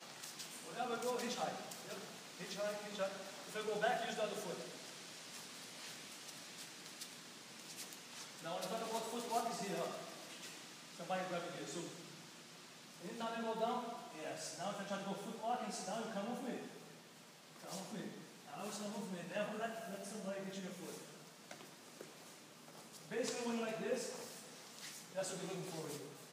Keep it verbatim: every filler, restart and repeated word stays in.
Well, now we'll go hitchhike. Yep. Hitchhike, hitchhike. If I go back, use the other foot. Now, when I talk about footwork, is here. Somebody grab it here. So, anytime you go down, yes. Now, if I try to go footwork and sit down, you come with me. Come with me. Now, come with me. Never let, let somebody get you your foot. Basically, when you're like this, that's what we're looking for here.